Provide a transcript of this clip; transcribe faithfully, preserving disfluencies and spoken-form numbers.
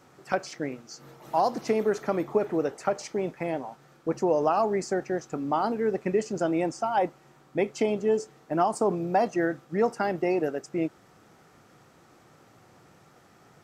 touchscreens. All the chambers come equipped with a touchscreen panel, which will allow researchers to monitor the conditions on the inside, make changes, and also measure real-time data that's being